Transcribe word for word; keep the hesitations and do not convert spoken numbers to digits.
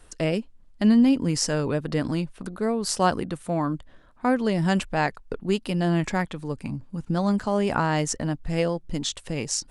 A, and innately so, evidently, for the girl was slightly deformed, hardly a hunchback, but weak and unattractive looking, with melancholy eyes and a pale, pinched face.